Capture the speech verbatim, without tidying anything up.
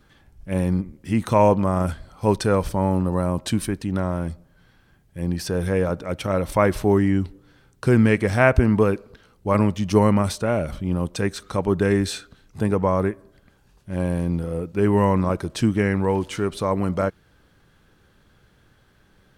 And he called my hotel phone around two fifty-nine, and he said, hey, I, I tried to fight for you. Couldn't make it happen, but why don't you join my staff? You know, it takes a couple of days, think about it. And uh, they were on like a two-game road trip, so I went back.